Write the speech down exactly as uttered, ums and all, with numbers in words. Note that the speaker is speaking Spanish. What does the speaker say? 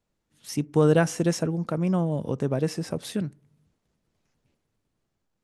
¿Sí podrás hacer ese algún camino o te parece esa opción?